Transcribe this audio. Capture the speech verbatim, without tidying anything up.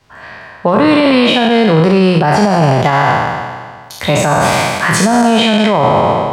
월요일 애니메이션은 오늘이 마지막 회입니다. 그래서 마지막 애니메이션으로